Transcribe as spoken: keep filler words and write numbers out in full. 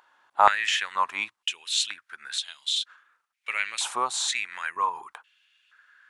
I shall not eat or sleep in this house, but I must first see my road.